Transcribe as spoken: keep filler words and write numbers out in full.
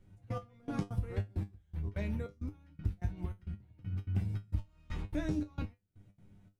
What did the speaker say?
When no man can work, thank God